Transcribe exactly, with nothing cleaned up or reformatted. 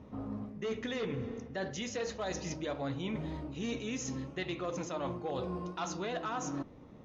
They claim that Jesus Christ, peace be upon him, he is the begotten Son of God, as well as